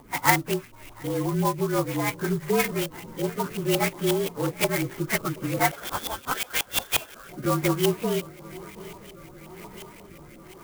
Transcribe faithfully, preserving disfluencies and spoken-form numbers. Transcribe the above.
Antes, eh, un módulo de la Cruz Verde, él considera que Ortega necesita considerar donde hubiese